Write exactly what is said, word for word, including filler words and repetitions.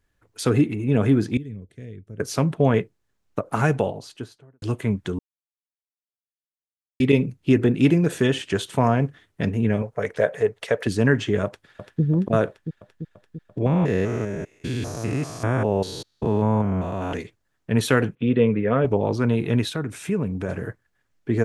So he, you know, he was eating okay, but at some point, the eyeballs just started looking del eating. He had been eating the fish just fine, and you know, like that had kept his energy up. Mhm. But one day, these eyeballs on my body, and he started eating the eyeballs, and he and he started feeling better because